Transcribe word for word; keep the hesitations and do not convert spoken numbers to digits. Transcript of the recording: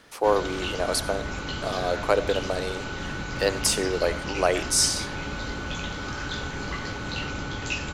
before we, you know, spent uh, quite a bit of money into like lights